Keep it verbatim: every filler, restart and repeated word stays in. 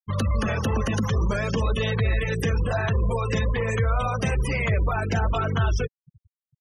Мы будем, мы будем верить и ждать, будем вперед идти, пока под наши